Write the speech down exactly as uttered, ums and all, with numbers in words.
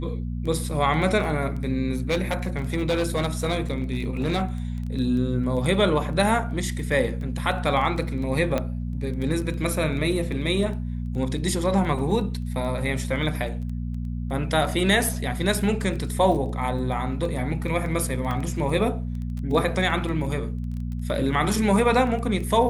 بص، هو عامة أنا بالنسبة لي حتى كان في مدرس وأنا في ثانوي كان بيقول لنا الموهبة لوحدها مش كفاية. أنت حتى لو عندك الموهبة ب- بنسبة مثلا مية في المية وما بتديش قصادها مجهود، فهي مش هتعملك حاجة. فأنت في ناس، يعني في ناس ممكن تتفوق على اللي عنده، يعني ممكن واحد مثلا يبقى ما عندوش موهبة وواحد تاني عنده الموهبة، فاللي ما عندوش الموهبة ده ممكن يتفوق